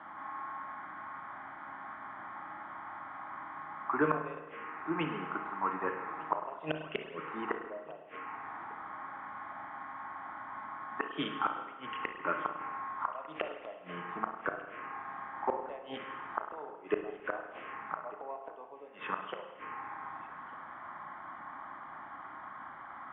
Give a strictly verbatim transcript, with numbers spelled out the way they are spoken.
車で海に行くつもりです。私の意見を聞いてください。ぜひ遊びに来てください。花火大会に行きますか？紅茶に砂糖を入れますか？タバコはほどほどにしましょう。